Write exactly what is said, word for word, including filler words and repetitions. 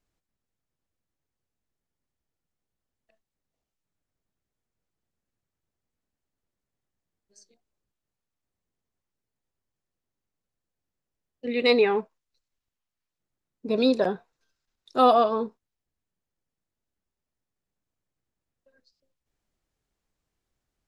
اليوناني، اه. جميلة. اه اه اه.